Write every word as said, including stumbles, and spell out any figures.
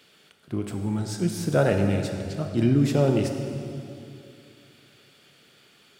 그리고 조금은 쓸쓸한 애니메이션이죠. 일루셔니스트.